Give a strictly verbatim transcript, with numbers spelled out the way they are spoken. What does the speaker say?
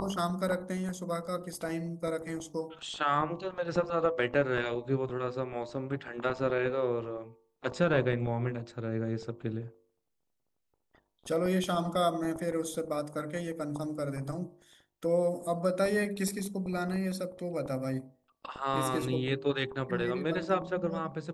शाम का रखते हैं या सुबह का, किस टाइम का रखें उसको? शाम का मेरे हिसाब से ज्यादा बेटर रहेगा, क्योंकि वो थोड़ा सा मौसम भी ठंडा सा रहेगा और अच्छा रहेगा, इन्वायरमेंट अच्छा रहेगा ये सब के लिए। चलो ये शाम का मैं फिर उससे बात करके ये कंफर्म कर देता हूँ। तो अब बताइए किस किस को बुलाना है, ये सब तो बता भाई। किस हाँ किस को नहीं, ये तो देखना बुलाना है, पड़ेगा मेरे मेरी बात हिसाब से, अगर वहां पे से